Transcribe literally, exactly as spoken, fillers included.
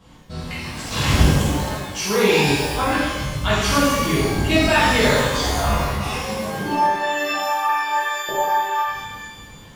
Tree, I trusted you. Get back here.